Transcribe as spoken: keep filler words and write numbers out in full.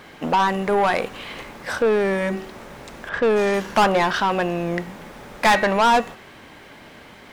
บ้านด้วยคือคือตอนนี้ค่ะมันกลายเป็นว่า